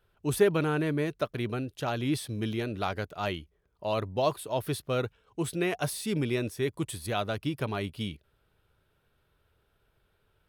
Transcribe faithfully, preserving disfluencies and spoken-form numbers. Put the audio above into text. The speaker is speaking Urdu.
اسے بنانے میں تقریباً چالیس ملین لاگت آئی اور باکس آفس پر اس نے اسی ملین سے کچھ زیادہ کی کمائی کی۔